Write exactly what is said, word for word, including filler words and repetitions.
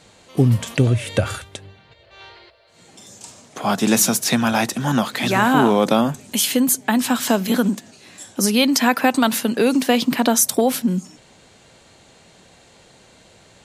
und durchdacht. Boah, die lässt das Thema Leid immer noch keine ja, Ruhe, oder? Ich find's einfach verwirrend. Also jeden Tag hört man von irgendwelchen Katastrophen.